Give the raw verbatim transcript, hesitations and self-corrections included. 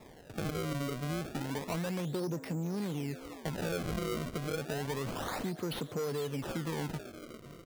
And then they build a community of all the developers that are super supportive and super